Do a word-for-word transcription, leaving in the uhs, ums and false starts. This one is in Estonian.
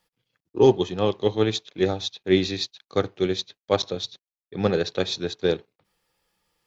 Loobusin alkoholist, lihast, riisist, kartulist, pastast ja mõnedest asjadest veel.